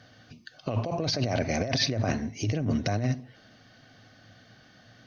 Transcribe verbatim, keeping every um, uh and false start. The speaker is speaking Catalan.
El poble s'allarga vers llevant i tramuntana